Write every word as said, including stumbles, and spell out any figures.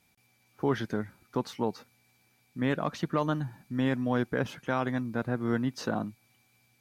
Voorzitter, tot slot: meer actieplannen, meer mooie persverklaringen, daar hebben we niets aan.